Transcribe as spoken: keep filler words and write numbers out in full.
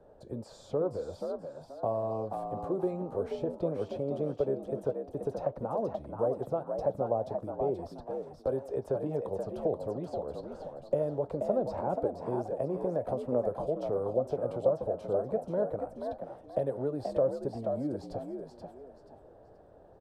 in service of improving or shifting or changing, but it, it's a it's a technology, right? It's not technologically based, but it's it's a vehicle, it's a tool, it's a resource. And what can sometimes happen is anything that comes from another culture, once it enters our culture, it gets Americanized, and it really starts to be used to